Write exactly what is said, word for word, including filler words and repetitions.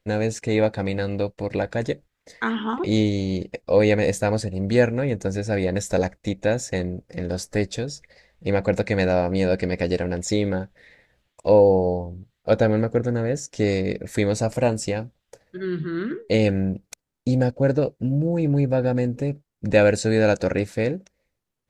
una vez que iba caminando por la calle Ajá. y obviamente estábamos en invierno y entonces habían estalactitas en, en los techos y me acuerdo que me daba miedo que me cayera una encima. O, o también me acuerdo una vez que fuimos a Francia. Ujú. Em, y me acuerdo muy, muy vagamente de haber subido a la Torre Eiffel